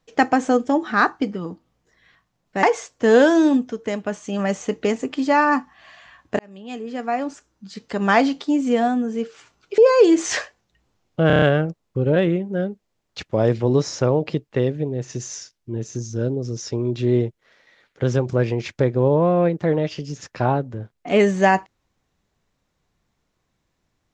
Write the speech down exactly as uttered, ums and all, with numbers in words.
que tá passando tão rápido. Faz tanto tempo assim, mas você pensa que já, para mim, ali já vai uns de, mais de quinze anos e, e é isso. É, por aí, né? Tipo, a evolução que teve nesses, nesses anos, assim, de... Por exemplo, a gente pegou a internet de escada. Exato.